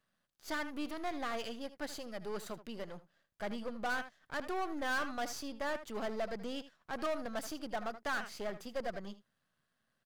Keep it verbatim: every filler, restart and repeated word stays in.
ꯆꯥꯟꯕꯤꯗꯨꯅ ꯂꯥꯏ ꯑꯌꯦꯛꯄꯁꯤꯡ ꯑꯗꯨ ꯁꯣꯛꯄꯤꯒꯅꯨ꯫ ꯀꯔꯤꯒꯨꯝꯕ ꯑꯗꯣꯝꯅ ꯃꯁꯤꯗ ꯆꯨꯍꯜꯂꯕꯗꯤ ꯑꯗꯣꯝꯅ ꯃꯁꯤꯒꯤꯗꯃꯛꯇ ꯁꯦꯜ ꯊꯤꯒꯗꯕꯅꯤ꯫